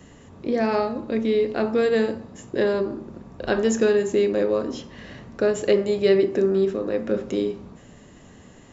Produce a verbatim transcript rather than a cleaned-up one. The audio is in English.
yeah okay I'm gonna um I'm just gonna say my watch cause Andy gave it to me for my birthday